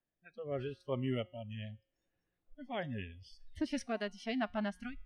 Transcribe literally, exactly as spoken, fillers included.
Towarzystwo miłe, Panie. No fajnie jest. Co się składa dzisiaj na Pana strój?